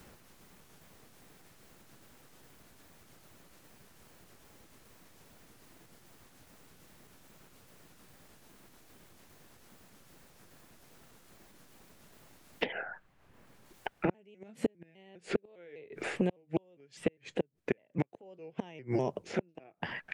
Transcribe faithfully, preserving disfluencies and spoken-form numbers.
ありますね。すごいスノーボードしてる人って、まあ、行動範囲もそんな